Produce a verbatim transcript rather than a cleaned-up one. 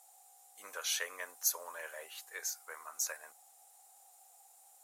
In der Schengen-Zone reicht es, wenn man seinen